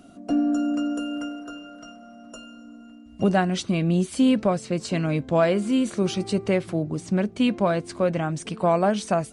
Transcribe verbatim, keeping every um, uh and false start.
U današnjoj emisiji posvećenoj poeziji slušat ćete Fugu smrti, poetsko-dramski kolaž sastavljen